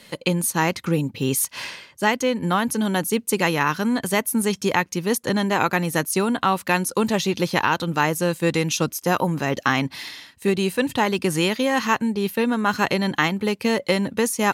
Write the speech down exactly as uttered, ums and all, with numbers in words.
Inside Greenpeace. Seit den neunzehnhundertsiebziger Jahren setzen sich die AktivistInnen der Organisation auf ganz unterschiedliche Art und Weise für den Schutz der Umwelt ein. Für die fünfteilige Serie hatten die FilmemacherInnen Einblicke in bisher